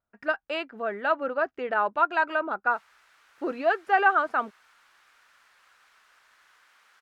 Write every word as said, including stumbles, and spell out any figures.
वर्गांतलो एक व्हडलो भुरगो तिडावपाक लागलो म्हाका. फुर्योज जालों हांव सामको.